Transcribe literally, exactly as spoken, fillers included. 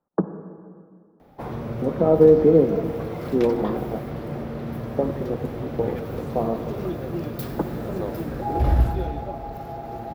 What are they doing to your mind? Something that the people found.